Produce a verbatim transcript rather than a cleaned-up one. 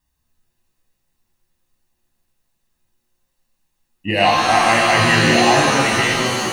Yeah, I I I hear ya. I haven't been a gamer for